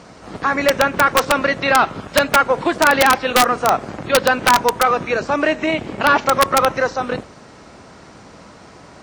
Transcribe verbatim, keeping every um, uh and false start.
हामीले जनताको समृद्धि र जनताको खुशहाली हासिल गर्नु छ। त्यो जनताको प्रगति र समृद्धि, राष्ट्रको प्रगति र समृद्धि